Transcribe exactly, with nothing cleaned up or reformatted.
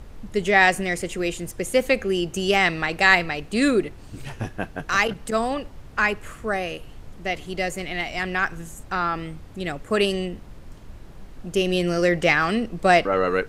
the Jazz and their situation, specifically D M, my guy, my dude. I don't, I pray that he doesn't, and I, I'm not, um, you know, putting Damian Lillard down, but right, right, right.